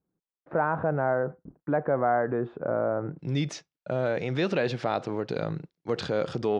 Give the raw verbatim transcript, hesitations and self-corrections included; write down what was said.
vragen naar plekken waar dus uh, niet uh, in wildreservaten wordt, um, wordt ge- gedolven.